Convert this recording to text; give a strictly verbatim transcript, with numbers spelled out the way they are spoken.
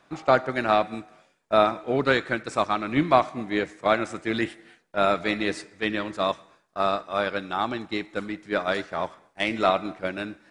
Veranstaltungen haben. Äh, oder ihr könnt das auch anonym machen. Wir freuen uns natürlich, äh, wenn, ihr, wenn ihr uns auch äh, euren Namen gebt, damit wir euch auch einladen können,